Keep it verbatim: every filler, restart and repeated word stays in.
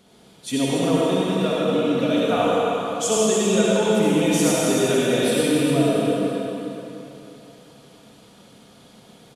sino como una auténtica política de Estado, sostenida con firmeza desde la creación humana.